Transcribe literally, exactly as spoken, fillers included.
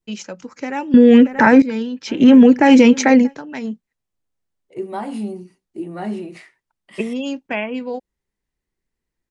lista, porque era muita gente e muita gente ali também. Imagino, imagino. Ir em pé e vol